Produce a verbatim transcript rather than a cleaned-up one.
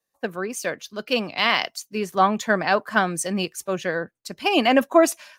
of research looking at these long-term outcomes and the exposure to pain. And of course,